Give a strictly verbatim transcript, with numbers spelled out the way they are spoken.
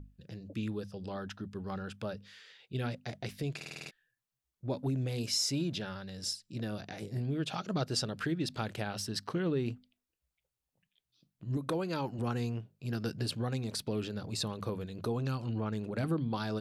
and be with a large group of runners. But, you know, I, I think what we may see, John, is, you know, I, and we were talking about this on our previous podcast, is clearly going out running, you know, the, this running explosion that we saw in COVID, and going out and running whatever mileage